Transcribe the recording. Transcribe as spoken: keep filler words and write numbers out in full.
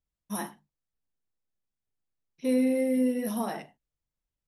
はい。へえ、はい。